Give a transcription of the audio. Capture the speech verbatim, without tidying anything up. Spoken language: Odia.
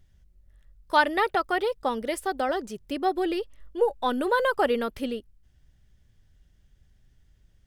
କର୍ଣ୍ଣାଟକରେ କଂଗ୍ରେସ ଦଳ ଜିତିବ ବୋଲି ମୁଁ ଅନୁମାନ କରି ନଥିଲି।